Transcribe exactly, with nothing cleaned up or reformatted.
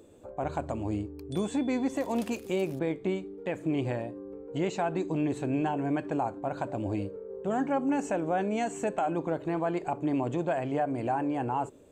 पर ख़त्म हुई। दूसरी बीवी से उनकी एक बेटी टिफ़नी है। ये शादी उन्नीस सौ निन्यानवे में तलाक पर ख़त्म हुई। डोनाल्ड ट्रंप ने सिल्वानिया से ताल्लुक़ रखने वाली अपनी मौजूदा अहलिया मेलानिया नास